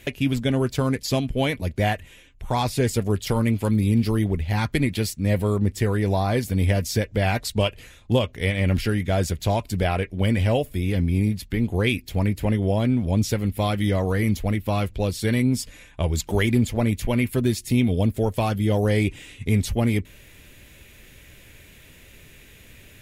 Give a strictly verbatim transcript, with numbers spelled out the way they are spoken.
like he was going to return at some point, like that process of returning from the injury would happen. It just never materialized, and he had setbacks. But look, and, and I'm sure you guys have talked about it, when healthy, I mean, he's been great. twenty twenty-one, one point seven five E R A in twenty-five plus innings. Uh, was great in twenty twenty for this team, a one point four five E R A in twenty.